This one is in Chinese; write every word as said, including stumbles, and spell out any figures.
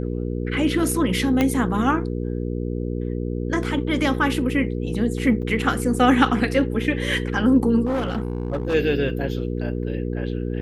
开车送你上班下班？那他这电话是不是已经是职场性骚扰了？这不是谈论工作了？啊，对对对，但是但对但是。